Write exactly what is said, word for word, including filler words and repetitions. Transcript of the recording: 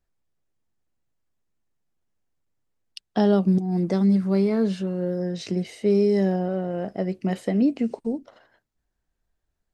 Alors, mon dernier voyage, euh, je l'ai fait euh, avec ma famille, du coup.